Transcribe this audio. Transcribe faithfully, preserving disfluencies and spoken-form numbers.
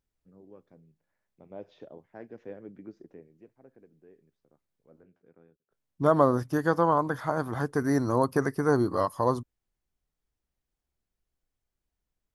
ان هو كان ما ماتش او حاجه فيعمل بيه جزء تاني. دي الحركه اللي بتضايقني بصراحه، ولا انت ايه رايك؟ لا، ما كده كده طبعا عندك حق في الحتة دي، ان هو كده كده بيبقى خلاص